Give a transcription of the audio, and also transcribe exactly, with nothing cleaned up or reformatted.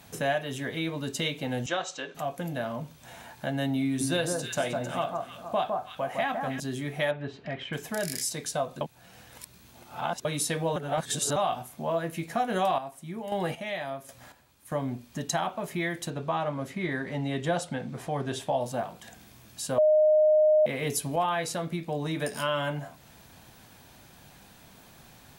That is, you're able to take and adjust it up and down, and then you use this to tighten up. But what happens is you have this extra thread that sticks out the well, you say, well, it's just off. Well, if you cut it off, you only have from the top of here to the bottom of here in the adjustment before this falls out. So it's why some people leave it on